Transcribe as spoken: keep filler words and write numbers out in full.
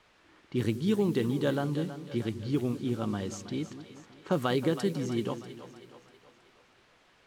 Die Regierung der Niederlande, die Regierung Ihrer Majestät, verweigerte diese jedoch